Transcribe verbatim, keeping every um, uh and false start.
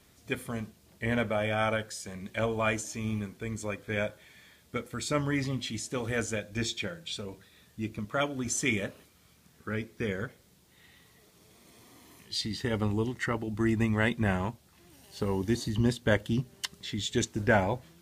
different antibiotics and L-lysine and things like that, but for some reason she still has that discharge. So you can probably see it right there. She's having a little trouble breathing right now. So this is Miss Becky. She's just a doll.